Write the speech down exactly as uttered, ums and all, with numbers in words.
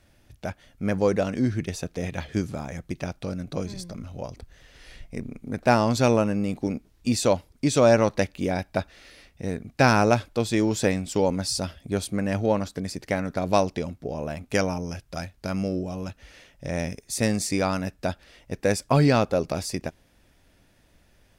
että me voidaan yhdessä tehdä hyvää ja pitää toinen toisistamme mm. huolta. Ja tämä on sellainen niin kuin iso, iso erotekijä, että täällä tosi usein Suomessa, jos menee huonosti, niin sitten käännytään valtion puoleen, Kelalle tai, tai muualle. Sen sijaan, että, että edes ajateltaisiin sitä,